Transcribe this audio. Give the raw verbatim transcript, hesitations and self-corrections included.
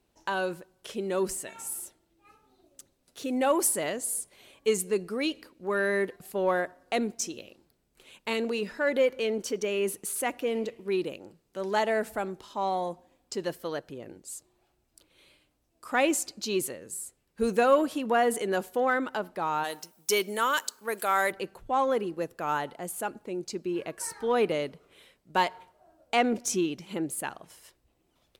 of kenosis. Kenosis is the Greek word for emptying, and we heard it in today's second reading, the letter from Paul to the Philippians. Christ Jesus, who though he was in the form of God, did not regard equality with God as something to be exploited, but emptied himself,